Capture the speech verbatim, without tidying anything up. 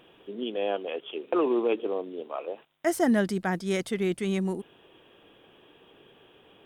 ဒီညနေရမယ့်အခြေအဲ့လိုလိုပဲကျွန်တော်မြင်ပါတယ် S N L D ပါတီရဲ့အထွေထွေအတွင်းရေးမှူး